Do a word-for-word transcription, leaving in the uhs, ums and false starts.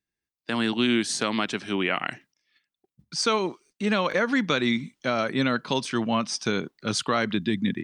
then we lose so much of who we are. So, you know, everybody uh, in our culture wants to ascribe to dignity.